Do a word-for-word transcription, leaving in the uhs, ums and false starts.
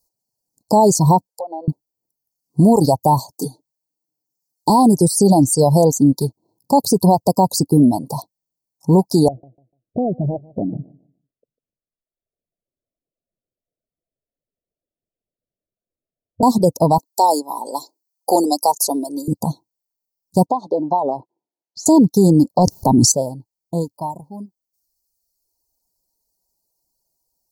Kaisa Happonen, Murja tähti. Äänitys Silensio Helsinki, kaksituhattakaksikymmentä. Lukija Kaisa Happonen. Tähdet ovat taivaalla, kun me katsomme niitä. Ja tähden valo, sen kiinni ottamiseen, ei karhun.